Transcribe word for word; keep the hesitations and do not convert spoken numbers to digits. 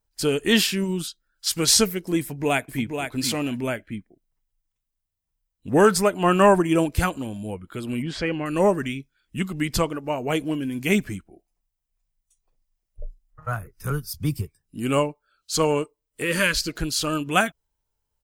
to issues specifically for black people, black concerning people. black people. Words like minority don't count no more, because when you say minority, you could be talking about white women and gay people. Right. Tell it, speak it. You know? So it has to concern black